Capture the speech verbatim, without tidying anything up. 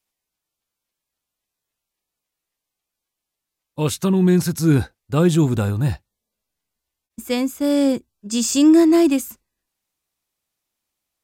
明日の面接、大丈夫だよね？先生、自信がないです。